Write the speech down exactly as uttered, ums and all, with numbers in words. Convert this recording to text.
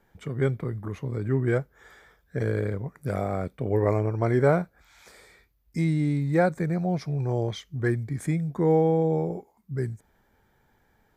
mucho viento, incluso de lluvia, eh, bueno, ya esto vuelve a la normalidad y ya tenemos unos veinticinco, veinte